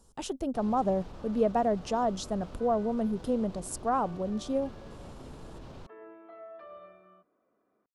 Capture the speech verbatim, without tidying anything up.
I should think a mother would be a better judge than a poor woman who came into scrub, wouldn't you?